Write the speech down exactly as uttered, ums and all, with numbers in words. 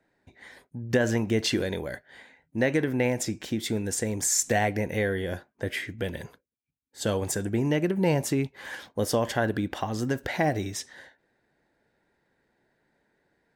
doesn't get you anywhere. Negative Nancy keeps you in the same stagnant area that you've been in. So instead of being negative Nancy, let's all try to be positive Patties.